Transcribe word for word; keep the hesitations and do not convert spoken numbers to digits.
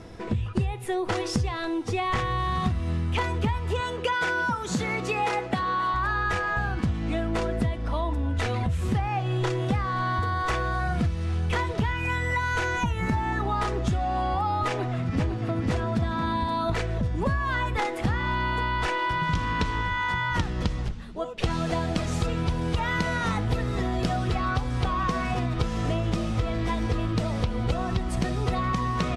也曾会想家，看看天高世界大，任我在空中飞扬，看看人来人往中能否找到我爱的他。我飘荡的心呀，自由摇摆，每一片蓝天都有我的存在。